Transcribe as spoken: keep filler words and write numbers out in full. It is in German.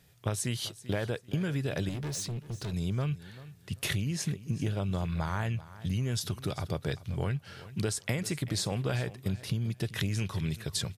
Was ich leider immer wieder erlebe, sind Unternehmen, die Krisen in ihrer normalen Linienstruktur abarbeiten wollen und als einzige Besonderheit ein Team mit der Krisenkommunikation